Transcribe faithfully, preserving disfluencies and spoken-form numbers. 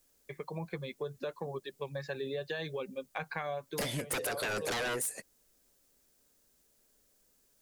Y fue como que me di cuenta, como tipo, me salí de allá, igual me, acá tuve que te tocó otra vez.